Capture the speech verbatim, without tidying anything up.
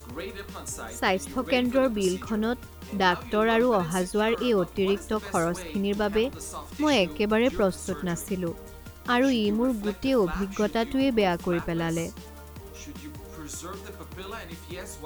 স্বাস্থ্য কেন্দ্ৰৰ বিলখনত ডাক্তৰ আৰু অহা যোৱাৰ এই অতিৰিক্ত খৰচখিনিৰ বাবে মই একেবাৰে প্ৰস্তুত নাছিলোঁ আৰু ই মোৰ গোটেই অভিজ্ঞতাটোৱেই বেয়া কৰি পেলালে।